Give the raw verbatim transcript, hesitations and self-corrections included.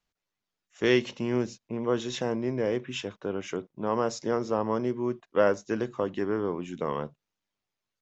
فیک نیوز این واژه چندین دهه پیش اختراع شد. نام اصلی آن زمانی بود و از دل کاگبه به وجود آمد.